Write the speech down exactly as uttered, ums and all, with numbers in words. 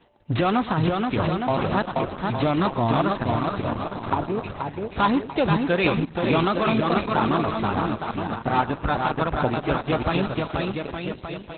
जनसाहित्य अर्थात जनगण साहित्य भितरे जनगण स्थान राजप्रासादर परिचर्या